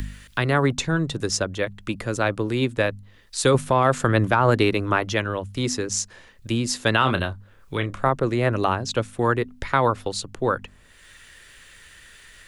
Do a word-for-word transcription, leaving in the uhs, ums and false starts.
I now return to the subject because I believe that, so far from invalidating my general thesis, these phenomena, when properly analyzed, afford it powerful support.